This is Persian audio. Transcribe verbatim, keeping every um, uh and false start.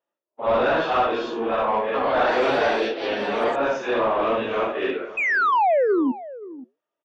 مادرش قبل سقوط در حامیان مجبور در یک نجات هسته و حالا نجات پیدا